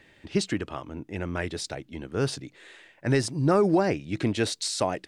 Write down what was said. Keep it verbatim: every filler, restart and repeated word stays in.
history department in a major state university. And there's no way you can just cite